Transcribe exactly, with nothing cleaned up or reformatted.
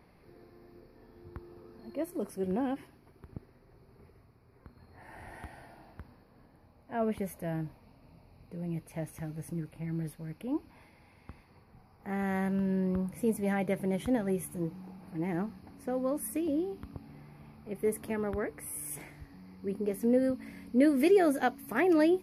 I guess it looks good enough. I was just uh, doing a test how this new camera is working. Um, seems to be high definition, at least in, for now. So we'll see if this camera works. We can get some new new videos up finally.